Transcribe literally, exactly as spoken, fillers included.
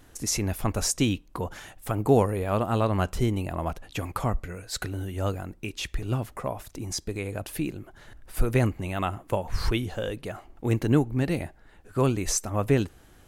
sina Fantastik och Fangoria och alla de här tidningarna om att John Carpenter skulle nu göra en H P Lovecraft-inspirerad film. Förväntningarna var skyhöga. Och inte nog med det, rolllistan var väldigt